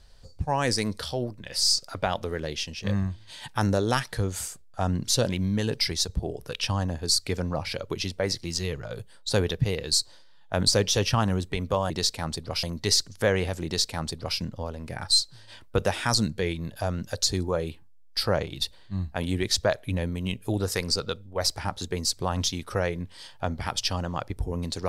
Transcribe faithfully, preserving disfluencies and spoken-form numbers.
surprising coldness about the relationship mm. and the lack of um, certainly military support that China has given Russia, which is basically zero, so it appears. Um, so, so China has been buying discounted Russian, dis- very heavily discounted Russian oil and gas, but there hasn't been um, a two-way trade. Mm. Uh, you'd expect, you know, all the things that the West perhaps has been supplying to Ukraine, um, perhaps China might be pouring into